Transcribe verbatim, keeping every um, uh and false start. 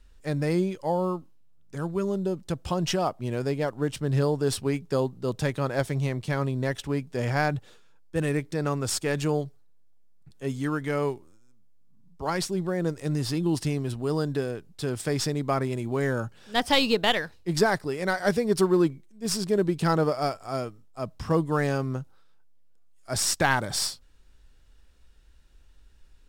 and they are they're willing to to punch up. You know, they got Richmond Hill this week. They'll they'll take on Effingham County next week. They had Benedictine on the schedule a year ago. Bryce Lee Brand and, and this Eagles team is willing to to face anybody anywhere. That's how you get better. Exactly. And I, I think it's a really, this is going to be kind of a, a, a program, a status.